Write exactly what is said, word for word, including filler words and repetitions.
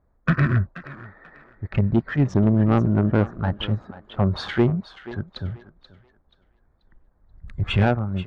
You can decrease the minimum number of matches from three to two. If you have only